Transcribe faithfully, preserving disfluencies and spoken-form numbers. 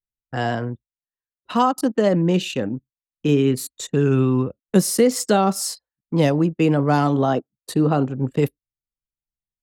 And part of their mission is to assist us. Yeah, we've been around like two hundred fifty